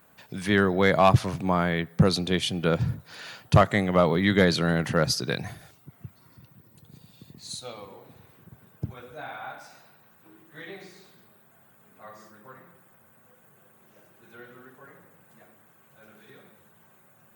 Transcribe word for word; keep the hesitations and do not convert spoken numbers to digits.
veer way off of my presentation to talking about what you guys are interested in. So, with that, greetings. Are we recording? Is there a recording? Yeah. And a video?